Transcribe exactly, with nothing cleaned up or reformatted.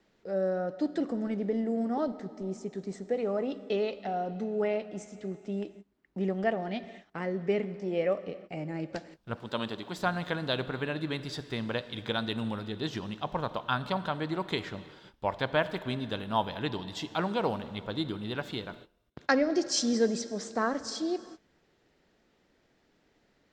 eh, tutto il comune di Belluno, tutti gli istituti superiori e eh, due istituti di Longarone, Alberghiero e Enaip. L'appuntamento di quest'anno è in calendario per venerdì venti settembre. Il grande numero di adesioni ha portato anche a un cambio di location. Porte aperte quindi dalle nove alle dodici a Longarone, nei padiglioni della fiera. Abbiamo deciso di spostarci